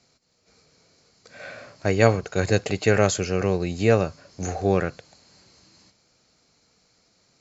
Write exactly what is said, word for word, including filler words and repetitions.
а я вот когда третий раз уже роллы ела в город